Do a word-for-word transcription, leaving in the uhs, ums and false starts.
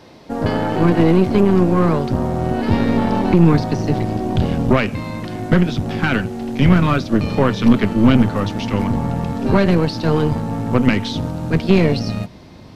More than anything in the world. Be more specific. Right. Maybe there's a pattern. Can you analyze the reports and look at when the cars were stolen? Where they were stolen. What makes? What years?